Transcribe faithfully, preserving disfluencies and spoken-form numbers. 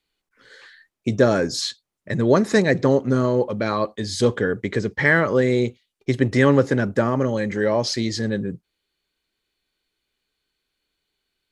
He does. And the one thing I don't know about is Zucker, because apparently he's been dealing with an abdominal injury all season, and